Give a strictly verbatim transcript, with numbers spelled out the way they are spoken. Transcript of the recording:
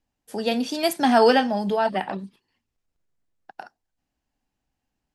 ف- يعني في ناس مهولة الموضوع ده قوي.